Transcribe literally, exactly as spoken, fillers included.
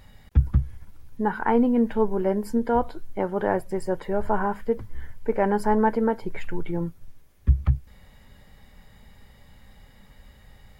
Nach einigen Turbulenzen dort, er wurde als Deserteur verhaftet, begann er sein Mathematikstudium.